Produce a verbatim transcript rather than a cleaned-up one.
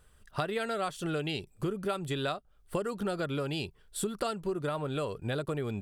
హర్యానా రాష్ట్రంలోని గురుగ్రామ్ జిల్లా ఫరూఖ్నగర్లోని సుల్తాన్పూర్ గ్రామంలో నెలకొని ఉంది.